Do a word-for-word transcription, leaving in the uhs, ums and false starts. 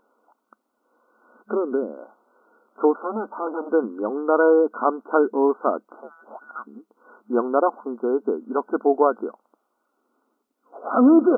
그런데 조선에 파견된 명나라의 감찰 의사 최양은 명나라 황제에게 이렇게 보고하지요. 황제!